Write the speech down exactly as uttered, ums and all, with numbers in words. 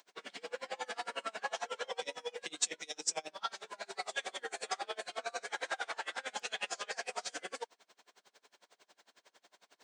Can you check the other side?